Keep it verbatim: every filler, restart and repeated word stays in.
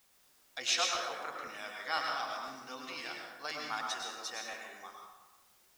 Això treu per primera vegada a la llum del dia la imatge del gènere humà.